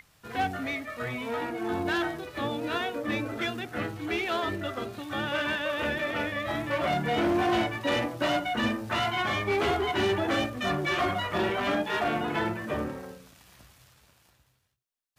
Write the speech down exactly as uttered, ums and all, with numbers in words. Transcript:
Set me free, that's the song I sing till they put me under the sleigh.